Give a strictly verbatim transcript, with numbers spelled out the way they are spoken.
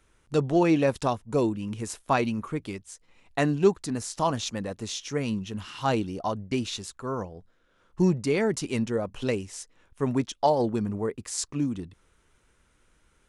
The boy left off goading his fighting crickets and looked in astonishment at the strange and highly audacious girl, who dared to enter a place from which all women were excluded.